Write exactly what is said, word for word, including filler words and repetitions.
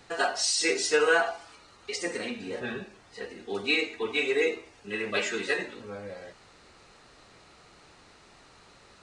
Zer da, ez detena inbila. Horiek ere nire baixo izan ditu.